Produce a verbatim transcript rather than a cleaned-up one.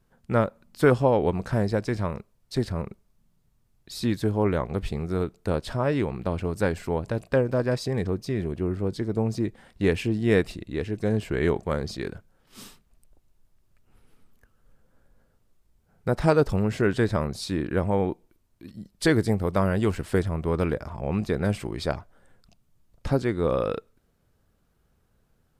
那最后我们看一下这场这场戏最后两个瓶子的差异，我们到时候再说。但但是大家心里头记住，就是说这个东西也是液体，也是跟水有关系的。那他的同事这场戏，然后这个镜头当然又是非常多的脸哈，我们简单数一下，他这个